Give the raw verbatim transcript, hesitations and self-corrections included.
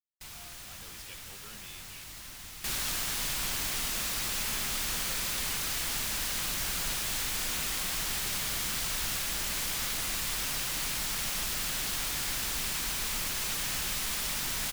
he's getting older in age.